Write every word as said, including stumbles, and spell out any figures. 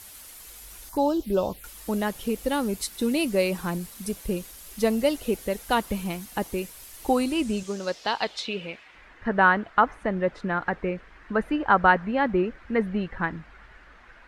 ਕੋਲ ਬਲਾਕ ਉਨ੍ਹਾਂ ਖੇਤਰਾਂ ਵਿੱਚ ਚੁਣੇ ਗਏ ਹਨ ਜਿੱਥੇ ਜੰਗਲ ਖੇਤਰ ਘੱਟ ਹੈ ਅਤੇ ਕੋਇਲੇ ਦੀ ਗੁਣਵੱਤਾ ਅੱਛੀ ਹੈ, ਖਦਾਨ ਅਵਸੰਰਚਨਾ ਅਤੇ ਵਸੀਹ ਆਬਾਦੀਆਂ ਦੇ ਨਜ਼ਦੀਕ ਹਨ।